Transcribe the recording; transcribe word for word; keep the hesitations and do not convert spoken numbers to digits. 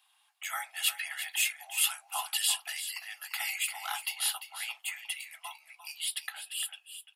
During this period, she also participated in occasional anti-submarine duty along the east coast.